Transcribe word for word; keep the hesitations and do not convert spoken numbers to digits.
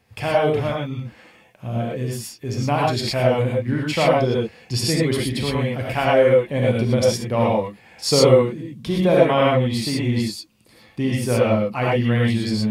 coyote hunting uh, is is not just coyote hunting. You're trying to distinguish between a coyote and a domestic dog. So keep that in mind when you see these these uh, I D ranges